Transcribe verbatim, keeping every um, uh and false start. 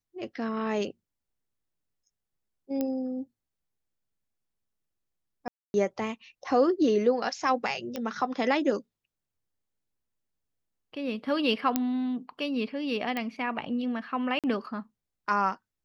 Để coi. Ừm. Gì vậy ta? Thứ gì luôn ở sau bạn nhưng mà không thể lấy được? Cái gì? Thứ gì không cái gì thứ gì ở đằng sau bạn nhưng mà không lấy được hả? Ờ.